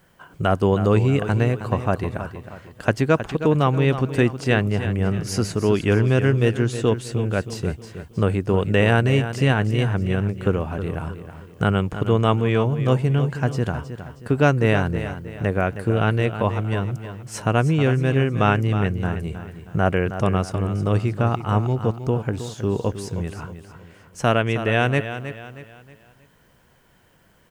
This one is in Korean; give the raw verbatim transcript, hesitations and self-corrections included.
나도 너희 안에 거하리라. 가지가 포도나무에 붙어 있지 아니하면 스스로 열매를 맺을 수 없음 같이 너희도 내 안에 있지 아니하면 그러하리라. 나는 포도나무요 너희는 가지라. 그가 내 안에 내가 그 안에 거하면 사람이 열매를 많이 맺나니 나를 떠나서는 너희가 아무것도 할 수 없음이라. 사람이 내 안에